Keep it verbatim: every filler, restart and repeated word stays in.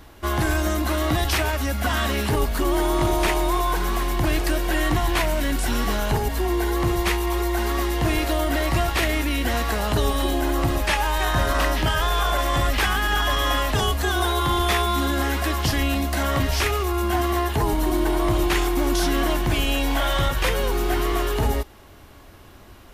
Girl, I'm gonna drive your body cuckoo. Wake up in the morning to the we gon' make a baby that go like a dream come true. Want you to be my boo.